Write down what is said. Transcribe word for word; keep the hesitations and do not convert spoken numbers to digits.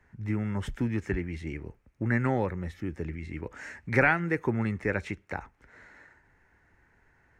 di uno studio televisivo, un enorme studio televisivo, grande come un'intera città.